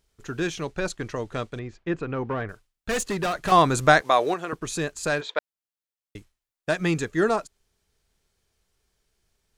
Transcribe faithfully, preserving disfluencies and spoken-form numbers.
traditional pest control companies, it's a no-brainer. Pesty dot com is backed by one hundred percent satisfaction. That means if you're not